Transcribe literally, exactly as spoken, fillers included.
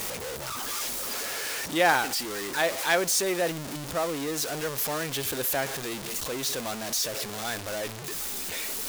Yeah, I, I would say that he, he probably is underperforming just for the fact that they placed him on that second line, but I,